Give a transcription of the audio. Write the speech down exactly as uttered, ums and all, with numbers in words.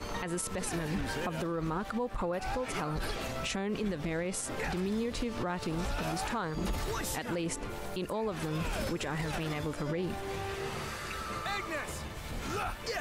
as a specimen of the remarkable poetical talent shown in the various diminutive writings of his time, at least in all of them which I have been able to read.